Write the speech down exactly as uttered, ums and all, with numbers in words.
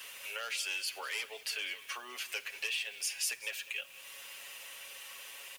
nurses were able to improve the conditions significantly.